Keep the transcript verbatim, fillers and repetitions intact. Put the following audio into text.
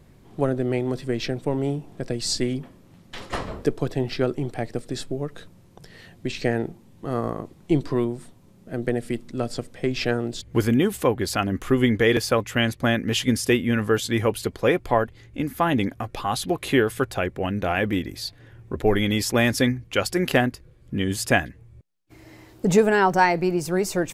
One of the main motivations for me that I see the potential impact of this work, which can uh, improve and benefit lots of patients. With a new focus on improving beta cell transplant, Michigan State University hopes to play a part in finding a possible cure for type one diabetes. Reporting in East Lansing, Justin Kent, News ten. The Juvenile Diabetes Research